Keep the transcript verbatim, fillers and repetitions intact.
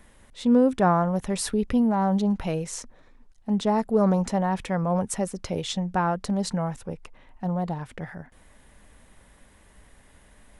She moved on with her sweeping, lounging pace, and Jack Wilmington, after a moment's hesitation, bowed to Miss Northwick and went after her.